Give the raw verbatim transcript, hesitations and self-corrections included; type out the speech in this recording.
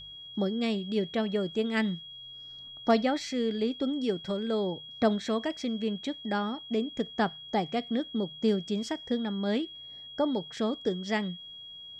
mỗi ngày đều trau dồi tiếng Anh. Phó giáo sư Lý Tuấn Diệu thổ lộ, trong số các sinh viên trước đó đến thực tập tại các nước mục tiêu chính sách thương năm mới, có một số tưởng rằng